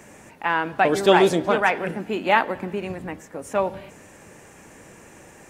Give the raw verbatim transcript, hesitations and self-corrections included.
Um, but, but we're still right. losing plants. You're right. We're compete. Yeah, we're competing with Mexico. So.